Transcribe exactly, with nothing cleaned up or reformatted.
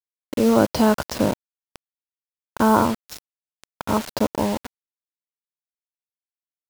You attacked us after all.